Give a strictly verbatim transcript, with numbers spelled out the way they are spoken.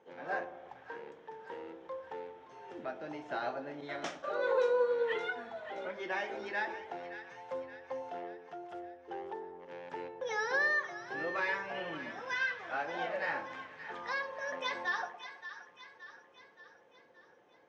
Ala. Bato ni sợ mình nó nhiều. Con gì đây, con gì đây? Ngựa băng. Rồi cái gì nữa nè? Con con cá sấu.